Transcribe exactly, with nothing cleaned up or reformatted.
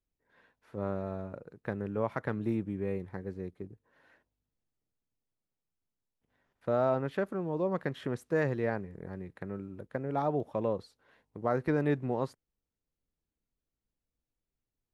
فكان اللي هو حكم ليبي باين حاجة زي كده. فانا شايف ان الموضوع ما كانش مستاهل يعني، يعني كانوا ال... كانوا يلعبوا وخلاص، وبعد كده ندموا اصلا.